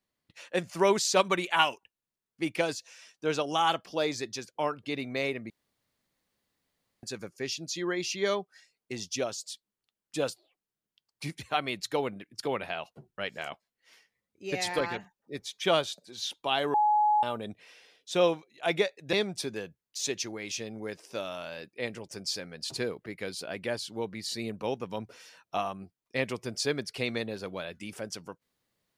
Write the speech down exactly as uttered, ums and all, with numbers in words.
and throw somebody out because there's a lot of plays that just aren't getting made, and defensive efficiency ratio is just, just, I mean, it's going, it's going to hell right now. Yeah. It's like a, it's just spiral down. And so I get them to the situation with uh, Andrelton Simmons too, because I guess we'll be seeing both of them. Um, Andrelton Simmons came in as a, what, a defensive